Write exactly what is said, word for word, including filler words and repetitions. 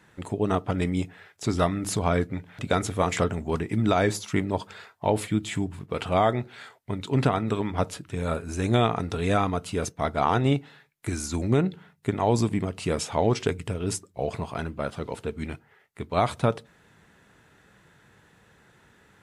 Corona-Pandemie zusammenzuhalten. Die ganze Veranstaltung wurde im Livestream noch auf YouTube übertragen und unter anderem hat der Sänger Andrea Matthias Pagani gesungen, genauso wie Matthias Hautsch, der Gitarrist, auch noch einen Beitrag auf der Bühne gebracht hat.